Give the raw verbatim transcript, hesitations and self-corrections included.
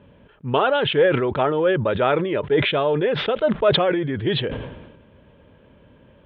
મારા શેર રોકાણોએ બજારની અપેક્ષાઓને સતત પછાડી દીધી છે.